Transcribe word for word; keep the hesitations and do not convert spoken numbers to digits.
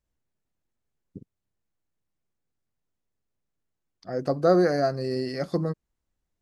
يعني طب ده يعني ياخد من